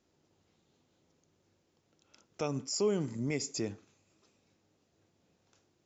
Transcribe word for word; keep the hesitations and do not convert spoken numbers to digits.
танцуем вместе